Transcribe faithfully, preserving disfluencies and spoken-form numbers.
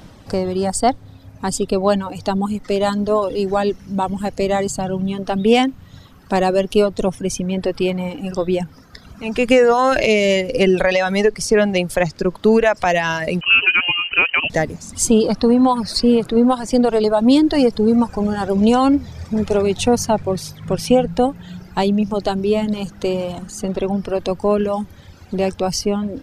que debería ser. Así que bueno, estamos esperando, igual vamos a esperar esa reunión también para ver qué otro ofrecimiento tiene el gobierno. ¿En qué quedó eh, el relevamiento que hicieron de infraestructura para comunitarias? Sí, estuvimos, sí, estuvimos haciendo relevamiento y estuvimos con una reunión muy provechosa, por, por cierto. Ahí mismo también este, se entregó un protocolo de actuación